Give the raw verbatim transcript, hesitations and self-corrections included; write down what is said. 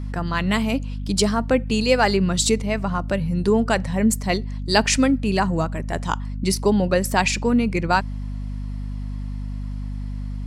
का मानना है कि जहां पर टीले वाली मस्जिद है वहां पर हिंदुओं का धर्म स्थल लक्ष्मण टीला हुआ करता था, जिसको मुगल शासकों ने गिरवा